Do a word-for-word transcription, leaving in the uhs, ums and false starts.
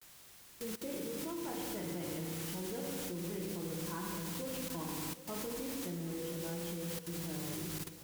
Instead, so much setback as chances to break from the past and push for positive generational change eternally.